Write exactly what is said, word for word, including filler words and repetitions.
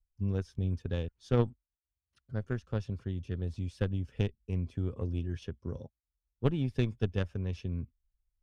listening today. So my first question for you, Jim, is you said you've hit into a leadership role. What do you think the definition